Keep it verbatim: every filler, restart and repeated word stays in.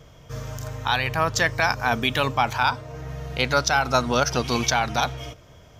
আর এটা হচ্ছে একটা বিটল পাঠা, এটাও চার দাঁত বয়স, নতুন চার দাঁত।